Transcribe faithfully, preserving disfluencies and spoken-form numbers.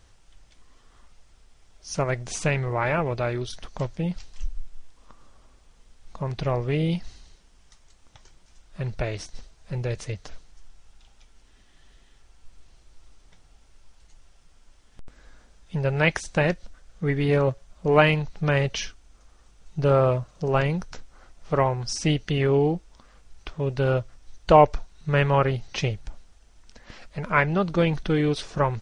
Select the same wire what I used to copy, Control V and paste, and that's it. In the next step we will length match the length from C P U to the top memory chip. And I'm not going to use from